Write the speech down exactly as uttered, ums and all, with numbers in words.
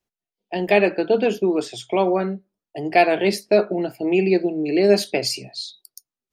Encara que totes dues s'exclouen, encara resta una família d'un miler d'espècies.